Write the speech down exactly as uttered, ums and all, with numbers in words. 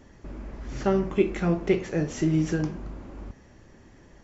Sunquick Caltex and Citizen